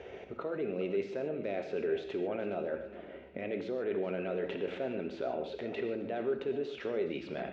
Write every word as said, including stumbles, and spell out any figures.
Accordingly, they sent ambassadors to one another and exhorted one another to defend themselves and to endeavor to destroy these men.